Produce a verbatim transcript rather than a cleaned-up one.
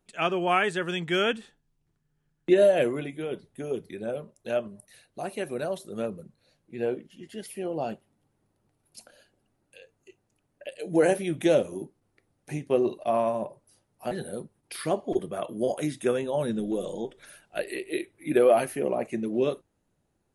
otherwise, everything good? Yeah, really good, good, you know. Um, like everyone else at the moment, you know, you just feel like wherever you go, people are, I don't know, troubled about what is going on in the world. It, it, you know, I feel like in the work